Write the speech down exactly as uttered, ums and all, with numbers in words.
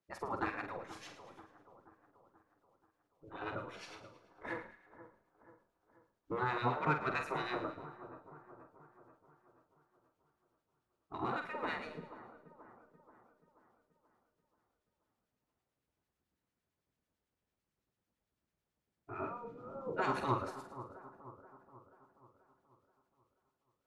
اسمه تحدث. ما عمرك ما تسمع عنه. أمانة في المالي. لا خالص.